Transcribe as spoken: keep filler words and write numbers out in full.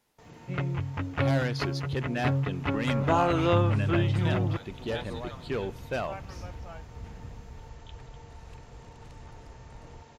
Harris is kidnapped and brainwashed in an attempt to get him to kill Phelps.